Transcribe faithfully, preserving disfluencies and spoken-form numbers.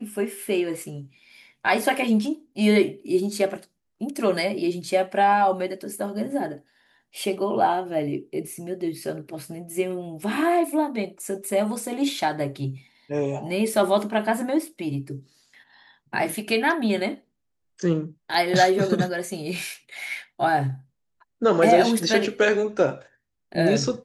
foi feio, assim. Aí só que a gente, e, e a gente ia pra, entrou, né? E a gente ia pra Almeida Torcida Organizada. Chegou lá, velho. Eu disse, meu Deus do céu, eu não posso nem dizer um vai, Flamengo. Se eu disser, eu vou ser lixada aqui. É, Nem só volto pra casa meu espírito. Aí fiquei na minha, né? sim. Aí lá jogando agora assim. Olha, Não, mas aí é uma deixa eu te experiência. perguntar. Nisso